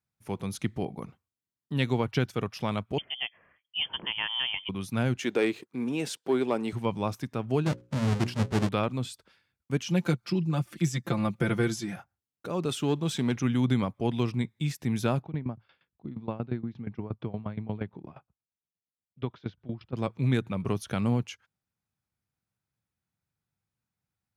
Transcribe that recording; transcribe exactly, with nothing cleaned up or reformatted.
fotonski pogon. Njegova četveročlana posada, znajući da ih nije spojila njihova vlastita volja, obična podudarnost, već neka čudna fizikalna perverzija, kao da su odnosi među ljudima podložni istim zakonima koji vladaju između atoma i molekula. Dok se spuštala umjetna brodska noć,